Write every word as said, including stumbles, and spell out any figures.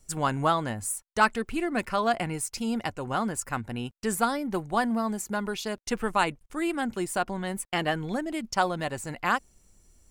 One Wellness. Doctor Peter McCullough and his team at The Wellness Company designed the One Wellness membership to provide free monthly supplements and unlimited telemedicine access.